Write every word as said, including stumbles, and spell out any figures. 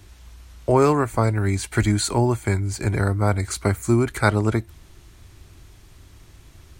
Oil refineries produce olefins and aromatics by fluid catalytic